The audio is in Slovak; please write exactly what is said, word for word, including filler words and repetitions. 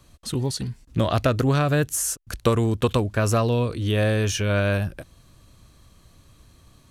Súhlasím. No a tá druhá vec, ktorú toto ukázalo, je, že